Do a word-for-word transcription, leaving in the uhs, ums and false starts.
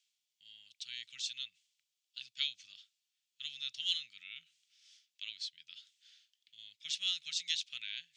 어, 저희 걸씨는 아직도 배가 고프다. 여러분들의 더 많은 글을 바라고 있습니다. 어, 걸씨만 걸신 게시판에